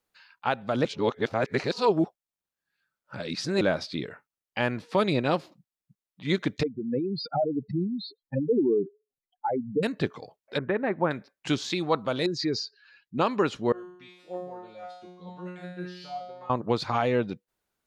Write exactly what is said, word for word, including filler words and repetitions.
At Balech last year. And funny enough, you could take the names out of the teams and they were identical. And then I went to see what Valencia's numbers were before Bordelais took over, and the shot amount was higher. The